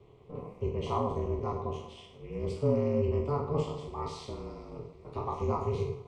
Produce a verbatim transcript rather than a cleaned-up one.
empezamos a inventar cosas. Y esto de inventar cosas más eh, capacidad física